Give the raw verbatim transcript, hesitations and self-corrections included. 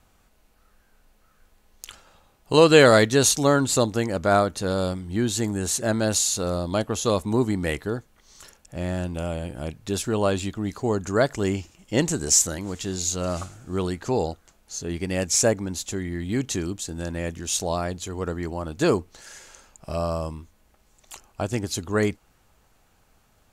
Hello there. I just learned something about um, using this M S uh, Microsoft Movie Maker, and uh, I just realized you can record directly into this thing, which is uh, really cool. So you can add segments to your YouTubes and then add your slides or whatever you want to do. Um, I think it's a great